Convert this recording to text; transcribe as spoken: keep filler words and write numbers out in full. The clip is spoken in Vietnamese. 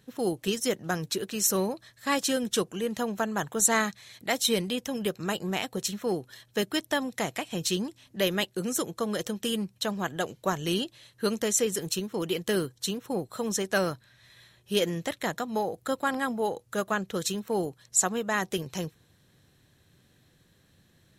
Phủ ký duyệt bằng chữ ký số, khai trương trục liên thông văn bản quốc gia đã truyền đi thông điệp mạnh mẽ của Chính phủ về quyết tâm cải cách hành chính, đẩy mạnh ứng dụng công nghệ thông tin trong hoạt động quản lý, hướng tới xây dựng chính phủ điện tử, chính phủ không giấy tờ. Hiện tất cả các bộ, cơ quan ngang bộ, cơ quan thuộc Chính phủ, sáu mươi ba tỉnh thành